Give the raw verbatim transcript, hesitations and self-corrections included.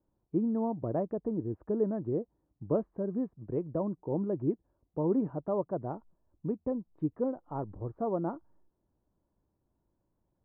ᱤᱧ ᱱᱚᱣᱟ ᱵᱟᱰᱟᱭ ᱠᱟᱛᱮᱧ ᱨᱟᱹᱥᱠᱟᱹ ᱞᱮᱱᱟ ᱡᱮ ᱵᱟᱥ ᱥᱟᱨᱵᱷᱤᱥ ᱵᱨᱮᱠᱰᱟᱣᱩᱱ ᱠᱚᱢ ᱞᱟᱹᱜᱤᱫ ᱯᱟᱹᱣᱲᱤ ᱦᱟᱛᱟᱣ ᱟᱠᱟᱫᱟ, ᱢᱤᱫᱴᱟᱝ ᱪᱤᱠᱟᱹᱲ ᱟᱨ ᱵᱷᱚᱨᱥᱟᱣᱟᱱᱟᱜ